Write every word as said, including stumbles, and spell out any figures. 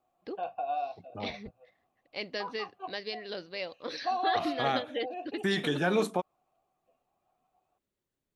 ¿Tú? Entonces, más bien los veo. No Ajá. los escucho. Sí, que ya los